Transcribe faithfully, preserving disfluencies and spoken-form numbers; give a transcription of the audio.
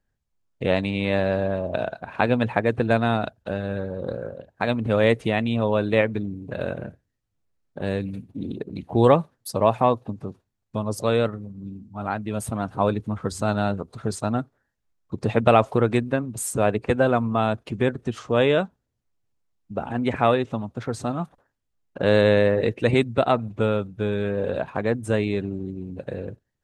يعني آه، حاجة من الحاجات اللي أنا آه، حاجة من هواياتي يعني هو اللعب ال- آه، ال- الكورة. بصراحة كنت وأنا صغير، وأنا عندي مثلا حوالي اتناشر سنة تلتاشر سنة، كنت أحب ألعب كورة جدا. بس بعد كده لما كبرت شوية، بقى عندي حوالي تمنتاشر سنة، آه، اتلهيت بقى ب- بحاجات زي